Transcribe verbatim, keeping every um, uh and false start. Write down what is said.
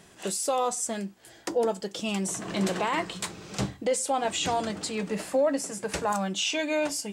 the sauce and all of the cans in the back. This one I've shown it to you before. This is the flour and sugar, so